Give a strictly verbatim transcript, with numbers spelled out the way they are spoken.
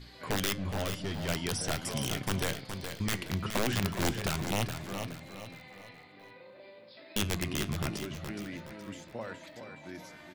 Kollegen Horche, Yair Sati und der Mac Inclusion Group danken, die mir gegeben hat.